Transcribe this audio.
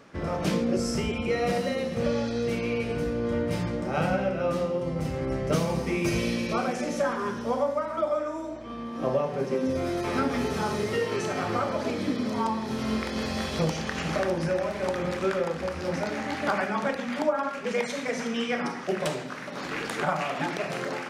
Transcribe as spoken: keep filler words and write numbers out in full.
Si elle est partie, alors tant pis. Bon ben c'est ça, hein. Au revoir le relou. Au revoir petite. Non mais non, ça va pas pour que tu me prends. Je suis pas au zéro un quarante-deux confidentiel. Ah ben non pas du tout, hein. Vous êtes chez Casimir. Oh pardon. Ah, bien.